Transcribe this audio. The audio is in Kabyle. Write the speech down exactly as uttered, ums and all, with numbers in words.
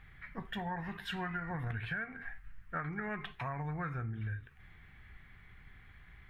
Ad tuɣaleḍ ad tettwaliḍ aberkan, rnu ad d-teqqareḍ wa d amellal.